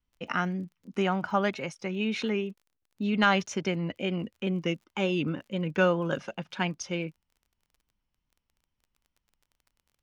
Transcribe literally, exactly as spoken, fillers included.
and the oncologist are usually united in in in the aim, in a goal of of trying to